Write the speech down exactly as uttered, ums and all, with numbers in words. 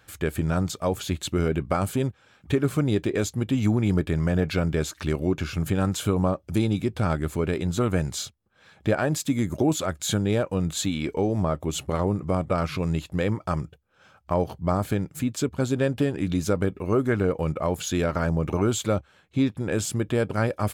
der Finanzaufsichtsbehörde BaFin telefonierte erst Mitte Juni mit den Managern der sklerotischen Finanzfirma wenige Tage vor der Insolvenz. Der einstige Großaktionär und C E O Markus Braun war da schon nicht mehr im Amt. Auch BaFin-Vizepräsidentin Elisabeth Rögele und Aufseher Raimund Rösler hielten es mit der drei A